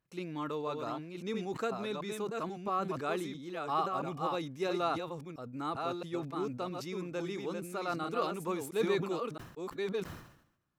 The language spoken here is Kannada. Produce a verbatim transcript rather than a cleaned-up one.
ಸೈಕ್ಲಿಂಗ್ ಮಾಡೋವಾಗ ನಿಮ್ ಮುಖದ್ ಮೇಲ್ ಬೀಸೋ ತಂಪಾದ ಗಾಳಿ, ಆ ಅನುಭವ ಇದ್ಯಲ್ಲ, ಅದ್ನ ಪ್ರತಿಯೊಬ್ರೂ ತಮ್ ಜೀವನ್ದಲ್ಲಿ ಒಂದ್ಸಲನಾದ್ರೂ ಅನುಭವಿಸ್ಲೇಬೇಕು.